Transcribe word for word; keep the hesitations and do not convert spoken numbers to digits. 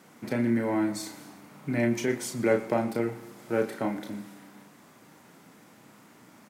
Enemy wines: Name checks, Black Panther, Red Compton.